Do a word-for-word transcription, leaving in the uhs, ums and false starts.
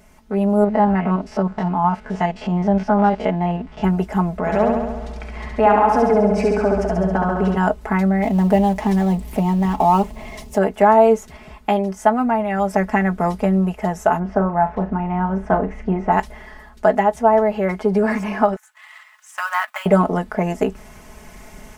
remove them. I don't soak them off because I change them so much and they can become brittle. But yeah, I'm also doing two coats of the Bella primer, and I'm gonna kind of like fan that off so it dries. And some of my nails are kind of broken because I'm so rough with my nails, so excuse that. But that's why we're here, to do our nails so that they don't look crazy.